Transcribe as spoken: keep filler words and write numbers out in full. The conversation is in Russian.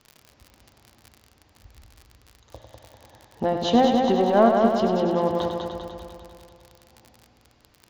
Начать с двенадцати минут.